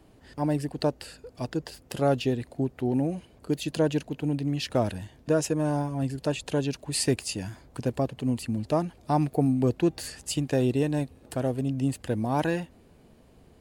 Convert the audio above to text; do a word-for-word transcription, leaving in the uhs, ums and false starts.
Am executat atât trageri cu tunul, cât și trageri cu tunul din mișcare. De asemenea, am executat și trageri cu secția, câte patru tunuri simultan. Am combătut ținte aeriene care au venit dinspre mare,